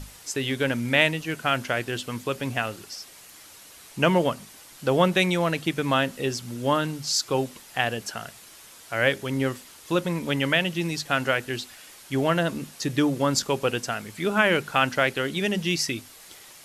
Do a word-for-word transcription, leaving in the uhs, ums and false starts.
So you're going to manage your contractors when flipping houses. Number one, the one thing you want to keep in mind is one scope at a time. All right, when you're flipping, when you're managing these contractors, you want to, to do one scope at a time. If you hire a contractor or even a G C,